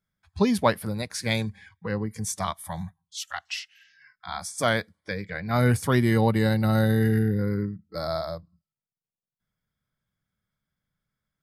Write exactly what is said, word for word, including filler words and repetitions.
please wait for the next game where we can start from scratch. Uh, so there you go. No three D audio, no uh,